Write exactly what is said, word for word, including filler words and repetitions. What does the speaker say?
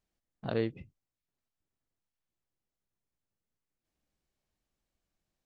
حبيبي.